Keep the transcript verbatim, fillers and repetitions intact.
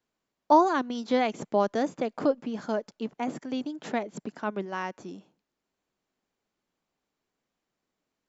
all are major exporters that could be hurt if escalating threats become reality